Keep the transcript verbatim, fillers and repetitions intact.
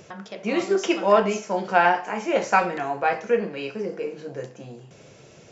Do you still keep all these phone cards I still have some you know but I threw them away because they were getting so dirty